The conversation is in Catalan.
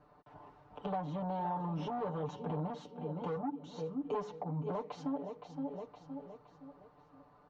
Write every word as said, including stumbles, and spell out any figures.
La genealogia dels primers temps és complexa.